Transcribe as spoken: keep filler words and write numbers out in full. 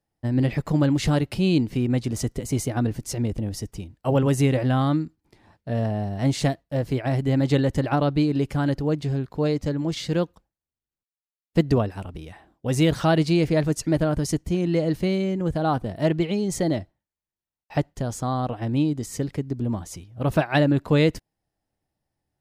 من الحكومة المشاركين في مجلس التأسيسي عام ألف وتسعمائة واثنين وستين. أول وزير إعلام أنشأ في عهده مجلة العربي اللي كانت وجه الكويت المشرق في الدول العربية. وزير خارجية في ألف وتسعمائة وثلاثة وستين ل ألفين وثلاثة، أربعين سنة حتى صار عميد السلك الدبلوماسي. رفع علم الكويت